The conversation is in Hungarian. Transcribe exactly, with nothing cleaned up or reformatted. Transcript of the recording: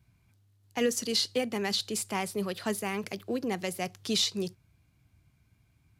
Először is érdemes tisztázni, hogy hazánk egy úgynevezett kis nyit